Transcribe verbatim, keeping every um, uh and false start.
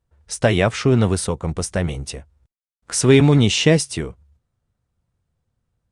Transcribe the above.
стоявшую на высоком постаменте. К своему несчастью,